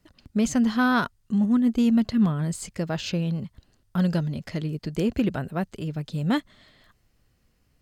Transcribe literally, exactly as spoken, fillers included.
මේ සඳහා මුහුණදීමට මානසික වශයෙන් අනුගමනය කළ යුතු දේ පිළිබඳවත් ඒ වගේම